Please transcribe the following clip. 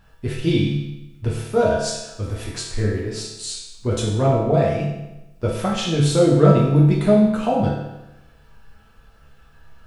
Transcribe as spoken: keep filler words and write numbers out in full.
If he, the first of the fixed periodists, were to run away, the fashion of so running would become common.